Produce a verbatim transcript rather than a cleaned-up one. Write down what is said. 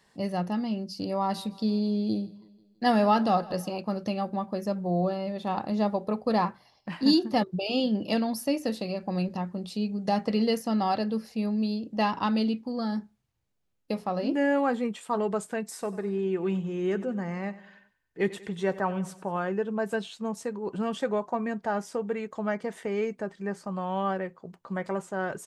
Exatamente. Eu acho que não, eu adoro, assim, aí quando tem alguma coisa boa, eu já eu já vou procurar. E também, eu não sei se eu cheguei a comentar contigo, da trilha sonora do filme da Amélie Poulain. Eu falei? Não, a gente falou bastante sobre o enredo, né? Eu te pedi até um spoiler, mas a gente não chegou, não chegou a comentar sobre como é que é feita a trilha sonora, como, como é que ela se